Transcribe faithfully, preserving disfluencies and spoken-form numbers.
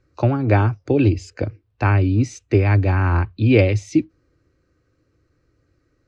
com H, Polesca. Thais, T H A I S.